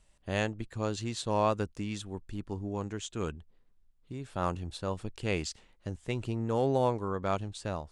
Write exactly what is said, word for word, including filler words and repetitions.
and because he saw that these were people who understood, he found himself a case, and thinking no longer about himself.